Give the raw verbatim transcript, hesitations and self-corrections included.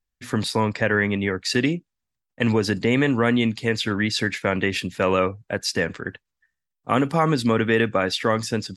from Sloan Kettering in New York City and was a Damon Runyon Cancer Research Foundation Fellow at Stanford. Anupam is motivated by a strong sense of